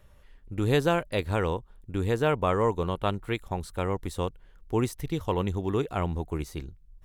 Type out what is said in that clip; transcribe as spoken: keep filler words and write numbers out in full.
দুহেজাৰ এঘাৰ দুহেজাৰ বাৰ ৰ গণতান্ত্ৰিক সংস্কাৰৰ পিছত পৰিস্থিতি সলনি হ'বলৈ আৰম্ভ কৰিছিল।